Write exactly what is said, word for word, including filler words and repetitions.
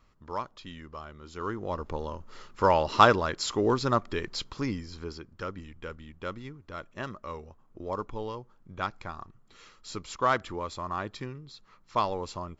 Brought to you by Missouri Water Polo. For all highlights, scores, and updates, please visit w w w dot m o water polo dot com. Subscribe to us on iTunes, follow us on